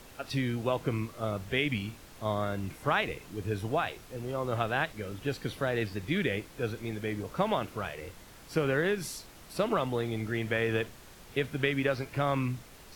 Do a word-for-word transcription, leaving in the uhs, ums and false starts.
to welcome a baby on Friday with his wife, and we all know how that goes. Just because Friday's the due date doesn't mean the baby will come on Friday. So there is some rumbling in Green Bay that if the baby doesn't come